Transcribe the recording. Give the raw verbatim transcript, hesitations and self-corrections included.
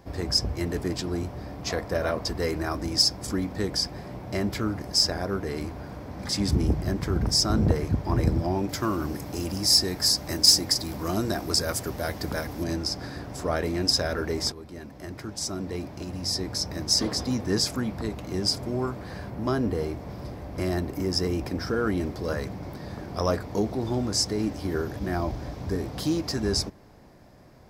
picks individually. Check that out today. Now these free picks entered Saturday, excuse me, entered Sunday on a long-term eighty-six and sixty run. That was after back-to-back wins Friday and Saturday. So again, entered Sunday eighty-six and sixty. This free pick is for Monday and is a contrarian play. I like Oklahoma State here. Now, the key to this